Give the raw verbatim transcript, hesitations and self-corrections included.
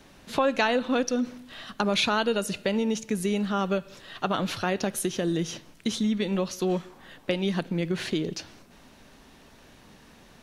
Voll geil heute, aber schade, dass ich Benny nicht gesehen habe, aber am Freitag sicherlich. Ich liebe ihn doch so. Benny hat mir gefehlt.